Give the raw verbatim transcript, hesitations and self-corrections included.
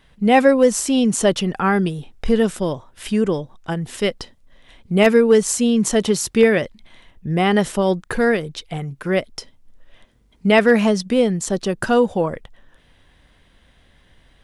Never was seen such an army, pitiful, futile, unfit. Never was seen such a spirit, manifold courage and grit. Never has been such a cohort